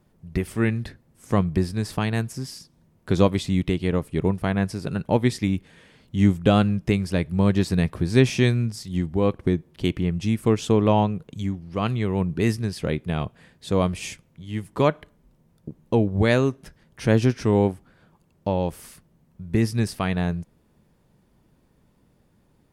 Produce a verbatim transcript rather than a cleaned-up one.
different from business finances, because obviously you take care of your own finances, and then obviously you've done things like mergers and acquisitions. You've worked with K P M G for so long. You run your own business right now. So I'm sh- you've got a wealth treasure trove of business finance